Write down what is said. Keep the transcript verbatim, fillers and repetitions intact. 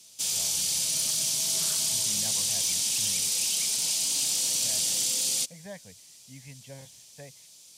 Um, you never have your experience. Exactly. You can just say,